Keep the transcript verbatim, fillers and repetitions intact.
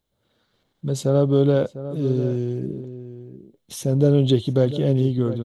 Mesela böyle eee, senden önceki belki en iyi gördüğün